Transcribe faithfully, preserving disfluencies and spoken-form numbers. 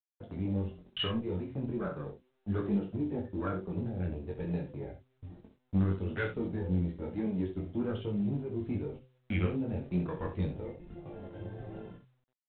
que vimos son de origen privado, lo que nos permite actuar con una gran independencia. Nuestros gastos de administración y estructura son muy reducidos y rondan el cinco por ciento.